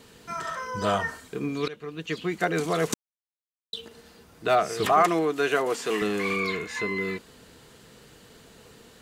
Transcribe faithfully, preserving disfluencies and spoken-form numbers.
Da. Îmi reproduce pui care zboară. Da, super. La anul deja o să-l să-l